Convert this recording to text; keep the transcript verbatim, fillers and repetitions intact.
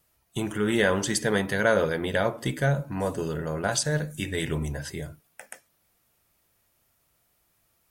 Incluía un sistema integrado de mira óptica, módulo láser y de iluminación.